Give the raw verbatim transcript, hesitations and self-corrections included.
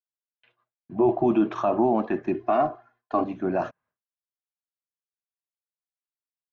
Beaucoup de travaux ont été peints tandis que l'artiste